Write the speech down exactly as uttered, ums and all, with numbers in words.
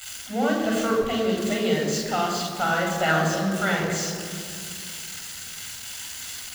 One deferred payment finance costs five thousand francs.